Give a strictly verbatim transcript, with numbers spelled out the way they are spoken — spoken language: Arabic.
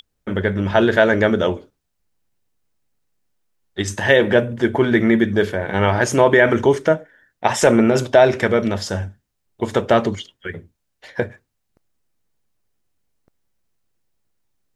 بجد المحل فعلا جامد قوي. يستحق بجد كل جنيه بيدفع. انا بحس ان هو بيعمل كفته احسن من الناس بتاع الكباب نفسها. الكفته بتاعته مش طبيعيه.